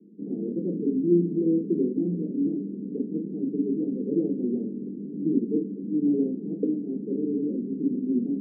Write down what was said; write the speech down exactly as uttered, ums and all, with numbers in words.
ก็จะเป็นที่เลวสวยมากเลยนะอยากให้ใครเป็นตัวอย่างได้ลองมาลองอยู่ได้มาลองพักนะครับจะได้รู้ว่าจริงๆมันดีมาก